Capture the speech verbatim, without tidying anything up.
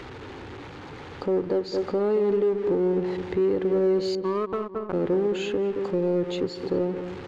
колдовская любовь, первая серия, хорошее качество.